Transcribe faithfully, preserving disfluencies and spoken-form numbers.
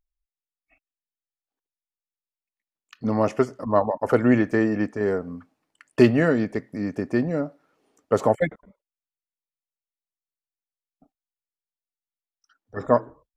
Non, moi, je pense, bah, bah, en fait, lui, il était, il était euh, teigneux, il était, il était teigneux, hein. Parce qu'en fait, parce qu'en